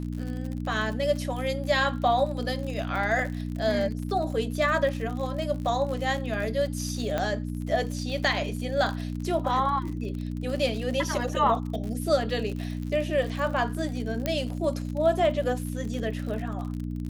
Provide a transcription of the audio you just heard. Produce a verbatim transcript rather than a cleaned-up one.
嗯，把那个穷人家保姆的女儿呃、嗯、送回家的时候，那个保姆家女儿就起了呃起歹心了，就把自己有点有点小小的红色，这里就是他把自己的内裤脱在这个司机的车上了。